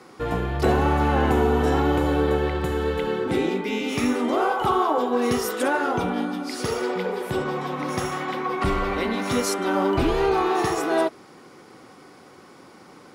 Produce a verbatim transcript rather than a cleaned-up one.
Maybe you were always drowned, and you just now realize that